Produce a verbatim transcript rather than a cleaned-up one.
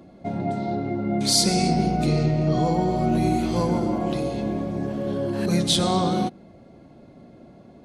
Singing holy, holy, we join.